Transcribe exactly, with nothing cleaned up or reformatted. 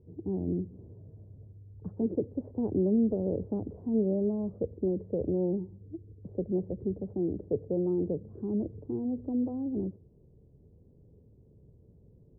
Um, I think it's just that number, it's that ten-year mark which makes it more significant, I think, because it's a reminder of how much time has gone by. And